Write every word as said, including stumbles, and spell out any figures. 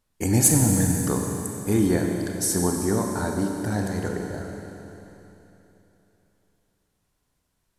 En ese momento, ella se volvió adicta a la heroína.